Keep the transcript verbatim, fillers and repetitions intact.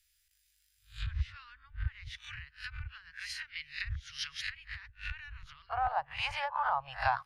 Per això no em pareix correcte parlar de creixement versus austeritat per a resoldre la crisi econòmica.